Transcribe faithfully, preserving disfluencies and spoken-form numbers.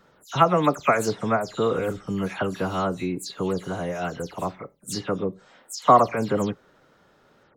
هذا المقطع إذا سمعته اعرف إنه الحلقة هذه سويت لها إعادة رفع بسبب صارت عندنا